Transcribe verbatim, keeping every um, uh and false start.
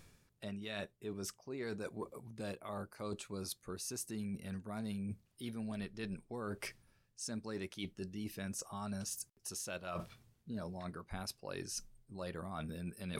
And yet it was clear that w- that our coach was persisting in running even when it didn't work, simply to keep the defense honest, to set up, you know, longer pass plays later on. And, and it